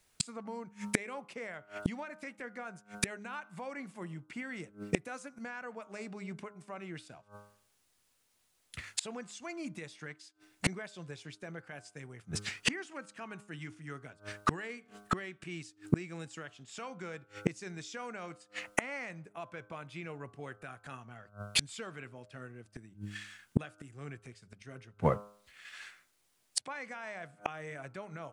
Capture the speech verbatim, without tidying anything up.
to the moon. They don't care. You want to take their guns. They're not voting for you, period. It doesn't matter what label you put in front of yourself. So when swingy districts, congressional districts, Democrats stay away from this. Here's what's coming for you for your guns. Great, great piece, legal insurrection. So good. It's in the show notes and up at Bongino Report dot com, our conservative alternative to the lefty lunatics at the Drudge Report. It's by a guy I've, I uh, don't know.